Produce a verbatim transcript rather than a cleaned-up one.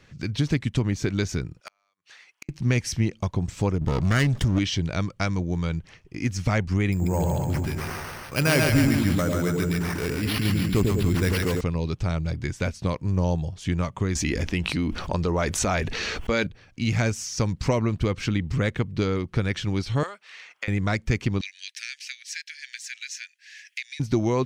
just like you told me, you said, listen, it makes me uncomfortable. My intuition, I'm I'm a woman, it's vibrating wrong with this. And I agree with you, by the way, that uh, you shouldn't be talking to his ex-girlfriend all the time like this. That's not normal. So you're not crazy. I think you're on the right side. But he has some problem to actually break up the connection with her, and it might take him a little more time. So I would say to him, I said, listen, it means the world